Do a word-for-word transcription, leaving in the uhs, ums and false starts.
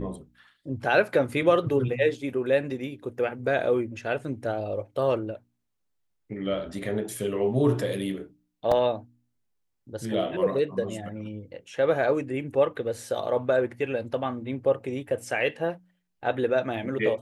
مظبوط. انت عارف كان في برضه اللي هي جيرولاند دي كنت بحبها قوي، مش عارف انت رحتها ولا لا؟ لا دي كانت في العبور تقريبا. اه بس كانت لا ما حلوه جدا رحتهاش ده. يعني، شبه قوي دريم بارك بس اقرب بقى بكتير، لان طبعا دريم بارك دي كانت ساعتها قبل بقى ما يعملوا